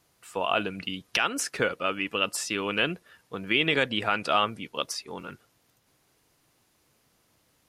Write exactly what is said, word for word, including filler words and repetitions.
vor allem die Ganzkörper-Vibrationen und weniger die Hand-Arm-Vibrationen.